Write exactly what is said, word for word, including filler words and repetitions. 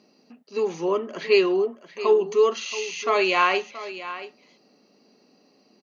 ddwfn, rhyw, powdwr, sioeau,